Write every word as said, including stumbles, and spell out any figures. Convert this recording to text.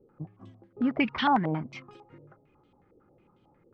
You could comment.